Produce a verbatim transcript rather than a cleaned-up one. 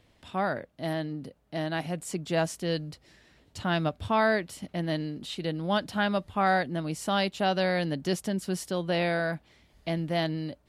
part. And and I had suggested time apart, and then she didn't want time apart, and then we saw each other, and the distance was still there. And then